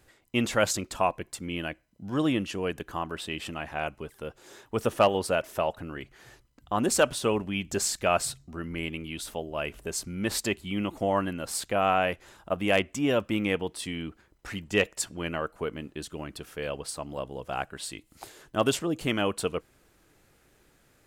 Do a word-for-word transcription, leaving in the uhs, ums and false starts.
interesting topic to me, and I really enjoyed the conversation I had with the with the fellows at Falconry. On this episode, we discuss remaining useful life, this mystic unicorn in the sky, of the idea of being able to predict when our equipment is going to fail with some level of accuracy. Now, this really came out of a